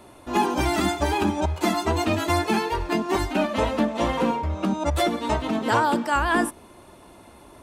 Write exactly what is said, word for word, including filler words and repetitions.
La casa